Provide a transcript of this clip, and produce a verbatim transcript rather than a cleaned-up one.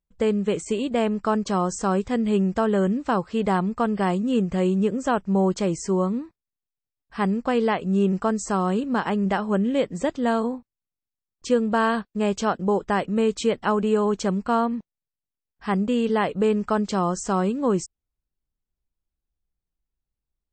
Tên vệ sĩ đem con chó sói thân hình to lớn vào khi đám con gái nhìn thấy những giọt mồ chảy xuống. Hắn quay lại nhìn con sói mà anh đã huấn luyện rất lâu. Chương ba, nghe trọn bộ tại mê truyện audio chấm com. Hắn đi lại bên con chó sói ngồi